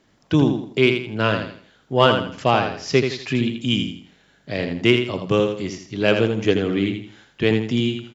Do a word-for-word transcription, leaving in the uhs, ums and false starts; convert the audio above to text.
two eight nine one five six three E and date of birth is eleventh January twenty